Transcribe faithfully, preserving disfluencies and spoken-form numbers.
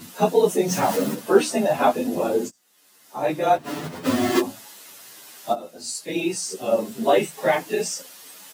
a couple of things happened. The first thing that happened was I got into a, a space of life practice